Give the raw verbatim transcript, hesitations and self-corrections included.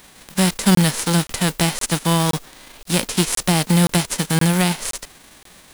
Vertumnus loved her best of all, yet he spared no better than the rest.